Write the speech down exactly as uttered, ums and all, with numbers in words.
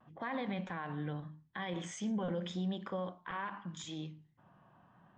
Quale metallo ha il simbolo chimico A G?